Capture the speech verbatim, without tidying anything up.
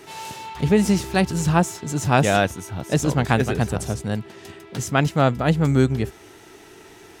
Ich will nicht, vielleicht ist es Hass, es ist Hass. Ja, es ist Hass. Es ist, man kann es als Hass nennen. Es ist manchmal, manchmal mögen wir